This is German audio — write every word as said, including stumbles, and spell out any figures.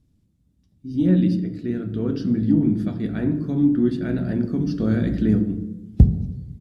Jährlich erklären Deutsche millionenfach ihr Einkommen durch eine Einkommensteuererklärung.